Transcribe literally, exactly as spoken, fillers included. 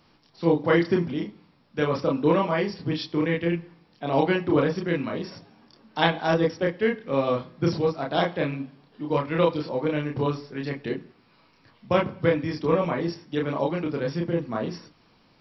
So quite simply, there was some donor mice which donated an organ to a recipient mice, and as expected, uh, this was attacked and you got rid of this organ and it was rejected. But when these donor mice gave an organ to the recipient mice,